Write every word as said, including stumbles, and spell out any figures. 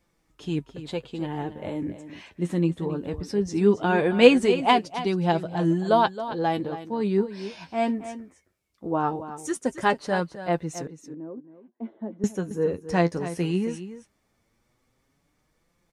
keep checking up and listening to all episodes. You are amazing, and today we have a lot lined up for you. And wow, it's just a catch-up episode, you know, just as the title says.